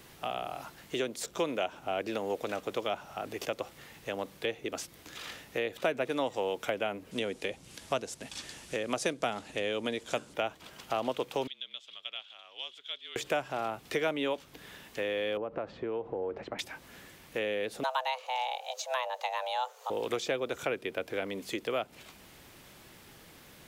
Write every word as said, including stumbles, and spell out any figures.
非常に突っ込んだ議論を行うことができたと思っています。ふたりだけの会談においてはですね、先般お目にかかった元島民の皆様からお預かりをした手紙をお渡しをいたしました。そのままでいちまいの手紙をロシア語で書かれていた手紙については